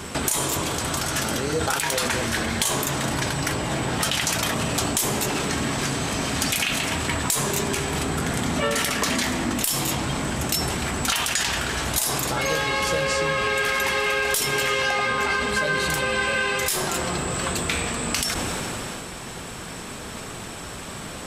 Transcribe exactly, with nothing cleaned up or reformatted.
Ini pakai